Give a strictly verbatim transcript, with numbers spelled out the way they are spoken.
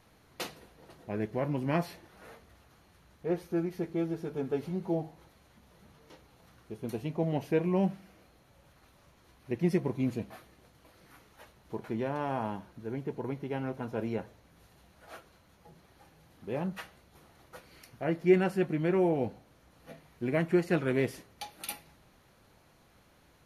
adecuarnos más. Este dice que es de setenta y cinco. setenta y cinco, vamos a hacerlo de quince por quince. Porque ya de veinte por veinte ya no alcanzaría. Vean. Hay quien hace primero el gancho este al revés.